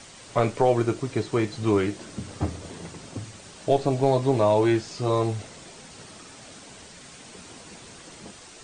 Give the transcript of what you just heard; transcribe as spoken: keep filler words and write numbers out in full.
and probably the quickest way to do it. What I'm gonna do now is um,